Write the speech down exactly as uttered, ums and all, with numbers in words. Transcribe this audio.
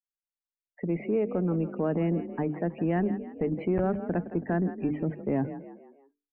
Krisi ekonomikoaren aitzakian, pentsioak praktikan izoztea.